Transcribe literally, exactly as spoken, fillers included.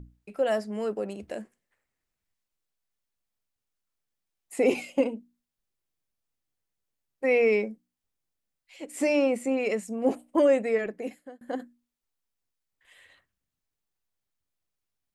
película es muy bonita. Sí, sí, sí, sí, es muy, muy divertida.